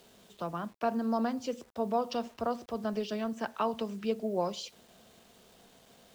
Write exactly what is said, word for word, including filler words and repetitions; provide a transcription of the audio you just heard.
W pewnym momencie z pobocza wprost pod nadjeżdżające auto wbiegł łoś.